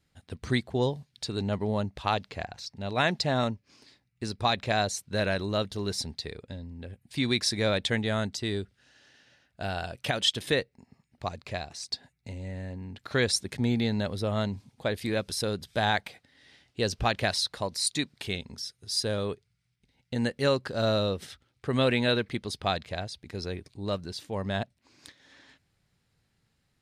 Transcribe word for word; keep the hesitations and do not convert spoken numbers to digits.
the prequel to the number one podcast. Now, Limetown is a podcast that I love to listen to. And a few weeks ago, I turned you on to uh, Couch to Fit podcast. And Chris, the comedian that was on quite a few episodes back, he has a podcast called Stoop Kings. So in the ilk of promoting other people's podcasts, because I love this format,